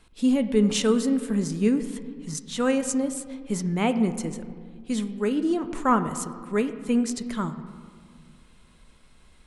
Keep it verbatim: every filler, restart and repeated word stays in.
He had been chosen for his youth, his joyousness, his magnetism, his radiant promise of great things to come.